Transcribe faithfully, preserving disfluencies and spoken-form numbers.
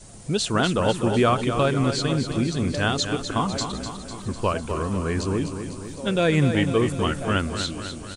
Miss Randolph would be occupied in the same pleasing task with Constance, replied Durham lazily, and I envied both my friends.